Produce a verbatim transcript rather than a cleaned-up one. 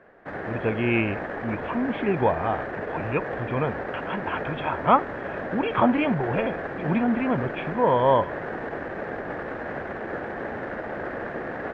우리 저기 이 상실과 권력 구조는 가만 놔두자. 어? 우리 건드리면 뭐해? 우리 건드리면 너 죽어.